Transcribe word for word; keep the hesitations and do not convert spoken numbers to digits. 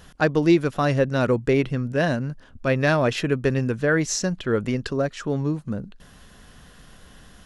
I believe if I had not obeyed him then, by now I should have been in the very center of the intellectual movement.